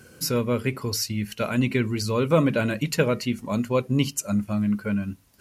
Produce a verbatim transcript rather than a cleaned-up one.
Server rekursiv, da einige Resolver mit einer iterativen Antwort nichts anfangen können.